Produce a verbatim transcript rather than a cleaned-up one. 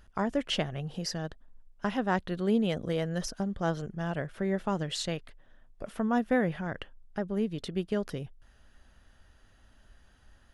"Arthur Channing," he said, "I have acted leniently in this unpleasant matter for your father's sake, but from my very heart I believe you to be guilty."